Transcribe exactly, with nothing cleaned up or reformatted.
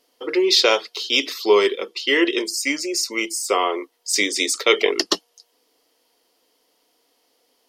Celebrity chef Keith Floyd appeared in Suzie Sweet's song "Suzie's Cookin'".